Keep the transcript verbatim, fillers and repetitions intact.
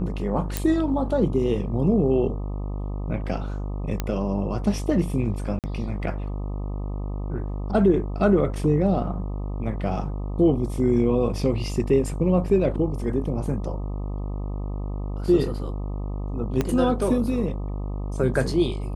なんだっけ、惑星をまたいで物を、なんか、えっと、渡したりするんですか、なんだっけ、なんか、うん。ある、ある惑星が、なんか、鉱物を消費してて、そこの惑星では鉱物が出てませんと。あ、そうそうで、そう。そのって別のなると、そ惑星で、の、そういうそうそう。感じに